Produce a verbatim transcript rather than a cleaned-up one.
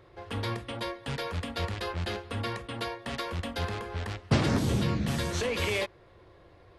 Say, kid.